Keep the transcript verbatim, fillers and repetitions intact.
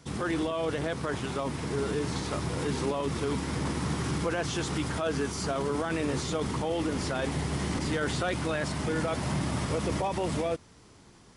It's pretty low. The head pressure is, is, is low too. But that's just because it's uh, we're running it so cold inside. See, our sight glass cleared up what the bubbles was.